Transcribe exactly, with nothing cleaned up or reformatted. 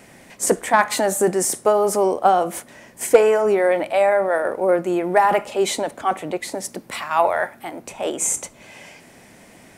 Subtraction is the disposal of failure and error, or the eradication of contradictions to power and taste.